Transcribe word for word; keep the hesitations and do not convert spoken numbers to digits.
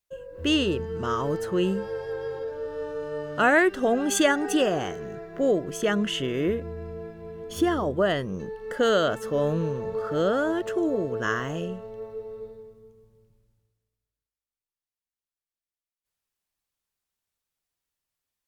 鬓毛衰。儿童相见不相识，笑问客从何处来。